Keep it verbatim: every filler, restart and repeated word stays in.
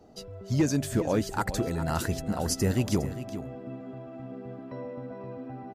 Hier sind für euch aktuelle Nachrichten aus der Region.